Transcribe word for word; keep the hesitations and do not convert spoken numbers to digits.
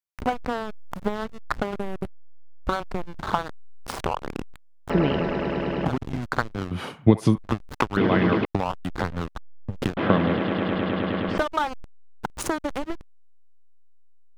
like a very coded, broken heart story to me. What do you kind of, what's the storyline or plot you kind of get from it? So, like, so the image